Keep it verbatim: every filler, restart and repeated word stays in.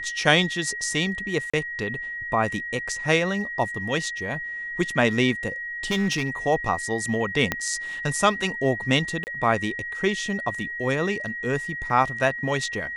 changes seem to be affected by the exhaling of the moisture, which may leave the tinging corpuscles more dense, and something augmented by the accretion of the oily and earthy part of that moisture.